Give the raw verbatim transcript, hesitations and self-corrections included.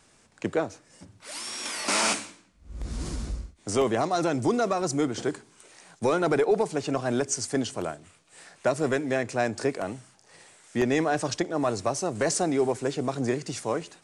Gib Gas. So, wir haben also ein wunderbares Möbelstück, wollen aber der Oberfläche noch ein letztes Finish verleihen. Dafür wenden wir einen kleinen Trick an. Wir nehmen einfach stinknormales Wasser, wässern die Oberfläche, machen sie richtig feucht